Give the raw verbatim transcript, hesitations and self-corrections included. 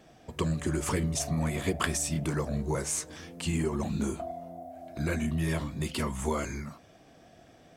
Tant que le frémissement irrépressible de leur angoisse qui hurle en eux. La lumière n'est qu'un voile.